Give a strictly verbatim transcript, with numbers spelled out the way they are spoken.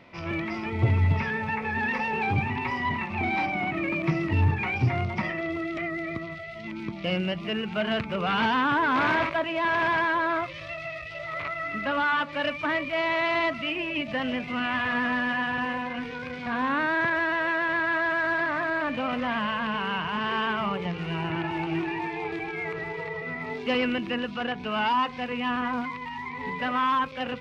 तेने दिल पर दुआ करिया दवा कर पंहिंजे दीदन सां डोला चयम दिल पर दुआ करिया दवा कर